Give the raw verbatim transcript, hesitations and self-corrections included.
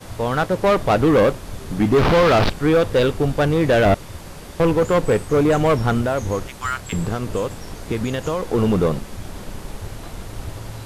কৰ্ণাটকৰ পাদুৰত বিদেশৰ ৰাষ্ট্ৰীয় তেল কোম্পানীৰ দ্বাৰা দখলগত পেট্ৰলিয়ামৰ ভাণ্ডাৰ ভৰ্তি কৰাৰ সিদ্ধান্তত কেবিনেটৰ অনুমোদন।